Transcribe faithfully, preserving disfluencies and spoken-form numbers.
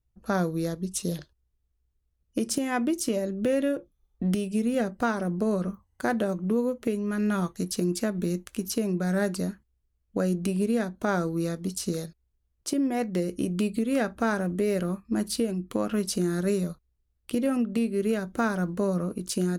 apar wiye abicel. I ceng abicel bedo digri apar aboro ka dok dwogo piny manok i ceng cabit ki ceng baraja wa i digri apar wiye abicel. Ci medde i digri apar abiro ma ceng poto i ceng aryo ki dong digri apar aboro i ceng